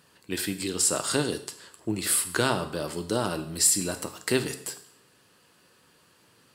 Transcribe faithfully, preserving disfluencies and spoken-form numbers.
לפי גרסה אחרת, הוא נפגע בעבודה על מסילת הרכבת.